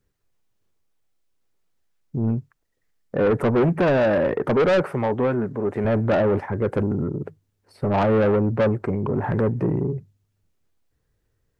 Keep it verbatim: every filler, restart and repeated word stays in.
مم. آه، طب انت طب ايه رأيك في موضوع البروتينات بقى والحاجات ال- الصناعية والبالكينج والحاجات دي؟